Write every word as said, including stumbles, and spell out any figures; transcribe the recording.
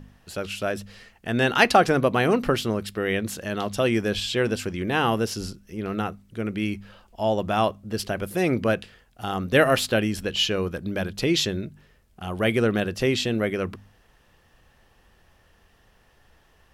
this exercise. And then I talked to them about my own personal experience, and I'll tell you this, share this with you now. This is, you know, not going to be all about this type of thing, but um, there are studies that show that meditation, uh, regular meditation, regular